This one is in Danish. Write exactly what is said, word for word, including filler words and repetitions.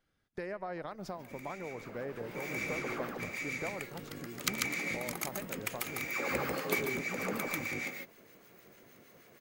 Da jeg var i Randers Havn for mange år tilbage, da jeg gjorde min spørgsmålsbank, jamen der var det faktisk og forhandler jeg faktisk.